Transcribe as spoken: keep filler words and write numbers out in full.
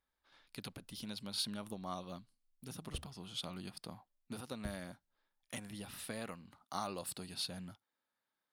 και το πετύχαινες μέσα σε μια εβδομάδα, δεν θα προσπαθούσες άλλο γι' αυτό. Δεν θα ήταν ενδιαφέρον άλλο αυτό για σένα.